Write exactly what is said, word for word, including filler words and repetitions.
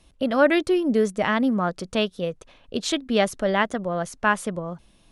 In order to induce the animal to take it, it should be as palatable as possible.